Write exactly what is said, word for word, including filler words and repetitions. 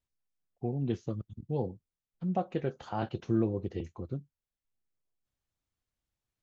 그런 게 있어가지고 한 바퀴를 다 이렇게 둘러보게 돼 있거든.